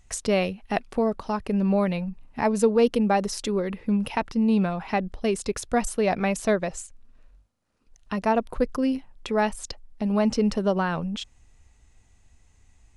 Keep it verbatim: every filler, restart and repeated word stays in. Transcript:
Next day, at four o'clock in the morning, I was awakened by the steward whom Captain Nemo had placed expressly at my service. I got up quickly, dressed, and went into the lounge.